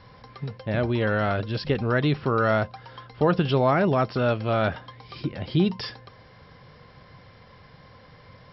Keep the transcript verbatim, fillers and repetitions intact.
Yeah, we are uh, just getting ready for uh, fourth of July. Lots of uh, he heat.